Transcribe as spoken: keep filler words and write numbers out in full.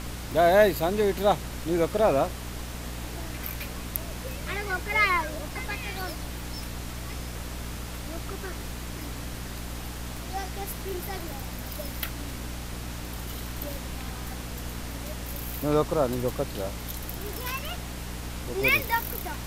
సంజయ్ ఇట్రా నీది ఒక్కరాదా నువ్వు ఒక్కరా నీది ఒక్కచ్చురా